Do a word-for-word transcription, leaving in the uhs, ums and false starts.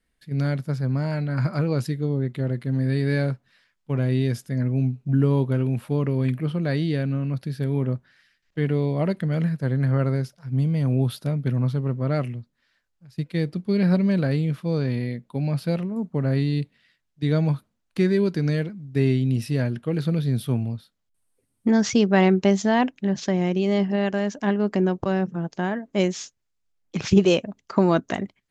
cocinar esta semana, algo así como que, que ahora que me dé ideas por ahí este, en algún blog, algún foro o incluso la I A, no, no estoy seguro. Pero ahora que me hablas de tallarines verdes, a mí me gustan, pero no sé prepararlos. Así que tú podrías darme la info de cómo hacerlo, por ahí, digamos, ¿qué debo tener de inicial? ¿Cuáles son los insumos? No, sí, para empezar, los tallarines verdes, algo que no puede faltar es el fideo como tal.